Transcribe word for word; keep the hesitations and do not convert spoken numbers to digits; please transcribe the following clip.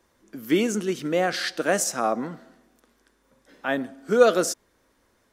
wesentlich mehr Stress haben, ein höheres